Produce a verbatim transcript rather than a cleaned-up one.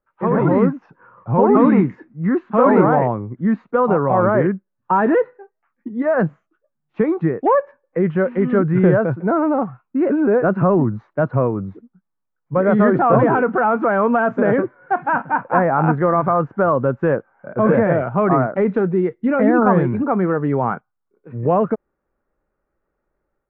Hodes? Hodes? You spelled it wrong. You spelled it wrong, dude. I did? Yes. Change it. What? H O D E S? No, no, no. Yeah, this is it. That's Hodes. That's Hodes. But that's You're telling me how to pronounce my own last name? Hey, I'm just going off how it's spelled. That's it. That's okay. It. Hodes. Right. H O D. You know, you can, call me, you can call me whatever you want. Welcome.